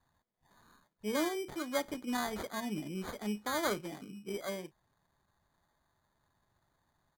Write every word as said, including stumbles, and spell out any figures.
Learn to recognize omens and follow them. The, uh,